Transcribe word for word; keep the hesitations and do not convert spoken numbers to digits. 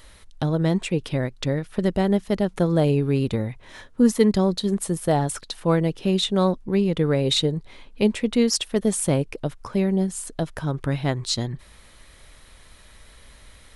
elementary character for the benefit of the lay reader, whose indulgence is asked for an occasional reiteration introduced for the sake of clearness of comprehension.